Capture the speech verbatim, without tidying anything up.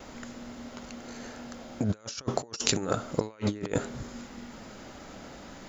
даша кошкина лагере